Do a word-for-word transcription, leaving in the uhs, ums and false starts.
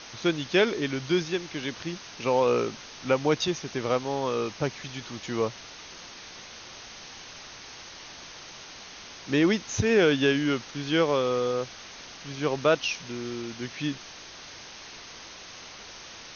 Tout ça nickel. Et le deuxième que j'ai pris, genre euh, la moitié c'était vraiment euh, pas cuit du tout, tu vois. Mais oui, tu sais, il euh, y a eu plusieurs euh, plusieurs batchs de, de cuit.